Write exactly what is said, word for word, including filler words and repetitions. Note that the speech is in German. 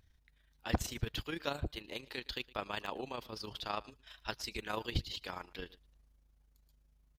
Als die Betrüger den Enkeltrick bei meiner Oma versucht haben, hat sie genau richtig gehandelt.